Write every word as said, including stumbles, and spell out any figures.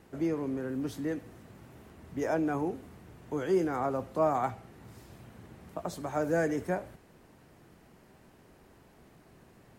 تعبير من المسلم بأنه أعين على الطاعة، فأصبح ذلك